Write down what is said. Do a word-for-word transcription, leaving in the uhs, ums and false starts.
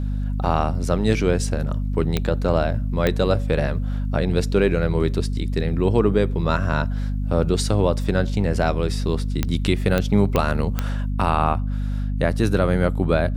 a zaměřuje se na podnikatele, majitele firem a investory do nemovitostí, kterým dlouhodobě pomáhá dosahovat finanční nezávislosti díky finančnímu plánu. A já tě zdravím, Jakube,